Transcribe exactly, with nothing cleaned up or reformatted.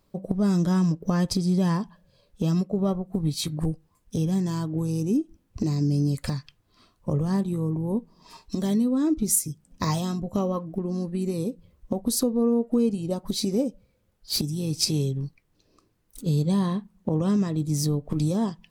okuba nga amukwatirira yamukuba bukubi kigu era n'agwa eri n'amenyeka. Olwali olwo nga ne Wampisi ayambuka waggulu mu bire okusobola okweriira ku kire kiri ekyeru. Era olwamaliriza okulya